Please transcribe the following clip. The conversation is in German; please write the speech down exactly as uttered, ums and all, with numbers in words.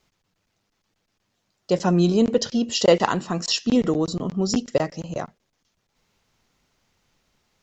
Der Familienbetrieb stellte anfangs Spieldosen und Musikwerke her.